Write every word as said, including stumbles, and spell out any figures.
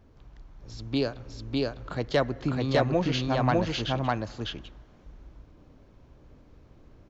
Сбер, Сбер, хотя бы ты хотя меня бы можешь, ты меня нормально, можешь слышать? нормально слышать?